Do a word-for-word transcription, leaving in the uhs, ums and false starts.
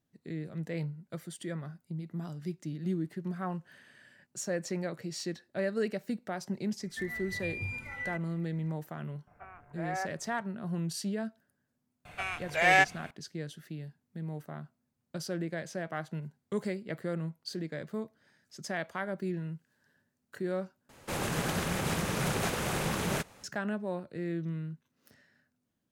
øh, om dagen og forstyrre mig i mit meget vigtige liv i København. Så jeg tænker, okay, shit. Og jeg ved ikke, jeg fik bare sådan en instinktiv følelse af, der er noget med min morfar nu. Øh, så jeg tager den, og hun siger, jeg tror, det er snart, det sker, Sofie, med morfar. Og så ligger jeg, så er jeg bare sådan, okay, jeg kører nu. Så ligger jeg på, så tager jeg prakkerbilen, kører Skanderborg, øh,